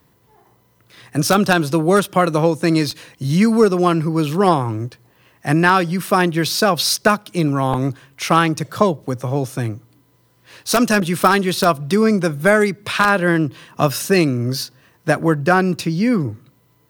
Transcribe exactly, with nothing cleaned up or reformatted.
And sometimes the worst part of the whole thing is you were the one who was wronged, and now you find yourself stuck in wrong, trying to cope with the whole thing. Sometimes you find yourself doing the very pattern of things that were done to you.